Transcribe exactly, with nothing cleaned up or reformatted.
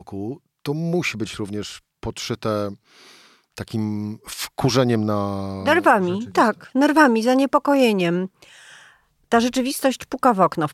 roku, to musi być również podszyte takim wkurzeniem na... Nerwami, tak, nerwami, zaniepokojeniem. Ta rzeczywistość puka w okno.